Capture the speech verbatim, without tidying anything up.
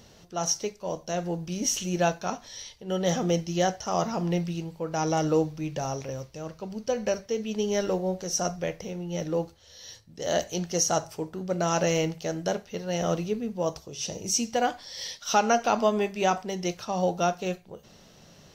Plastic का होता है वो बीस लीरा का इन्होंने हमें दिया था और हमने भी इनको डाला, लोग भी डाल रहे होते हैं। और कबूतर डरते भी नहीं हैं, लोगों के साथ बैठे हुए हैं, लोग इनके साथ फ़ोटो बना रहे हैं, इनके अंदर फिर रहे हैं और ये भी बहुत खुश हैं। इसी तरह खाना काबा में भी आपने देखा होगा कि